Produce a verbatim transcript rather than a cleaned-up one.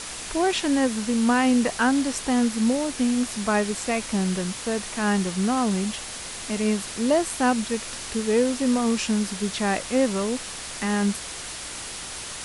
Portion as the mind understands more things by the second and third kind of knowledge, it is less subject to those emotions which are evil, and